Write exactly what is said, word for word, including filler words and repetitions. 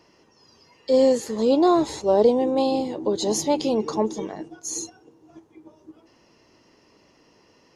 Is Lena flirting with me or just making compliments?